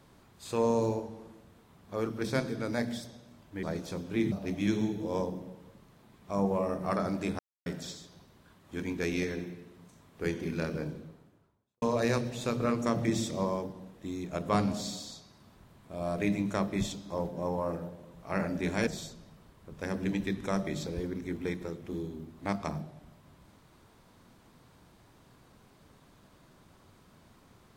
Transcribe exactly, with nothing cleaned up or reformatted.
So, I will present in the next slides a brief review of our R and D highlights during the year twenty eleven. So, I have several copies of the advanced uh, reading copies of our R and D highlights, but I have limited copies that I will give later to Naka.